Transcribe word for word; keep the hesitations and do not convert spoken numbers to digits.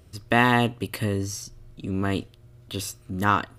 It's bad because you might just not